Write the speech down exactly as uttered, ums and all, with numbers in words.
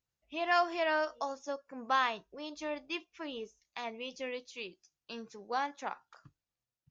Hero Hero also combined Winter Deep Freeze and Winter Retreat into one track.